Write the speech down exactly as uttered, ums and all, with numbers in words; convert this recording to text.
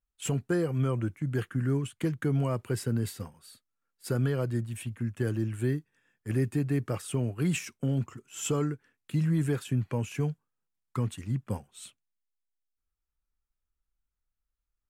Son père meurt de tuberculose quelques mois après sa naissance. Sa mère a des difficultés à l'élever. Elle est aidée par son riche oncle Sol qui lui verse une pension quand il y pense.